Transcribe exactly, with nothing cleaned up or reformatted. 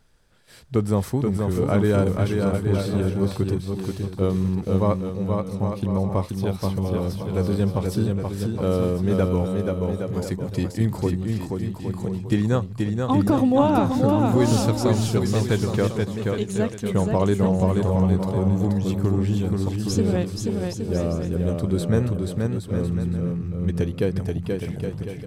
D'autres infos, donc infos, euh, allez, allez, allez, allez, allez de votre côté, de votre côté. Euh, on va, on va tranquillement partir sur euh, la deuxième partie, deuxième partie. Euh, mais d'abord, mais d'abord, on va s'écouter une chronique, une chronique, une chronique. Délina, Délina. Encore moi. Vous pouvez nous faire ça sur Tête de cœur. Exact. Tu en parlais dans, parler dans notre nouveau musicologie. C'est vrai, c'est vrai. Il y a bientôt deux semaines, deux semaines, Metallica et Metallica.